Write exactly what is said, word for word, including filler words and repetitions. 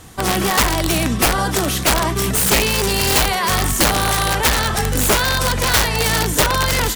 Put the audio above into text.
Моя лебедушка, синие озера, золотая зорюшка.